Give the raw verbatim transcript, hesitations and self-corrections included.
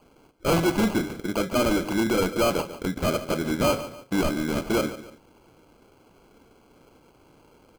Es difícil resaltar la equilibrio deseado entre la estabilidad y la alineación.